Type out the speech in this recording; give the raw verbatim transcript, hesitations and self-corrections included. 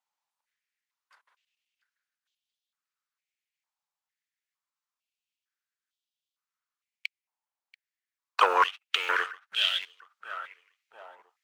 Doğru, doğru. Yani, yani, yani.